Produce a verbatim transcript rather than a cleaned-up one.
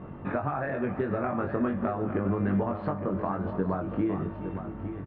कहा है, अगरचे जरा मैं समझता हूँ कि उन्होंने बहुत सख्त अल्फाज इस्तेमाल किए।